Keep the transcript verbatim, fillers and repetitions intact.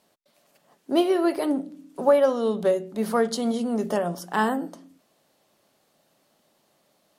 Maybe we can wait a little bit before changing the details and...